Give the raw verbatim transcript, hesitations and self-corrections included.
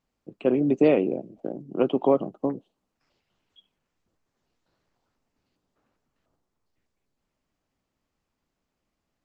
الكارير بتاعي يعني، فاهم؟ لا تقارن خالص.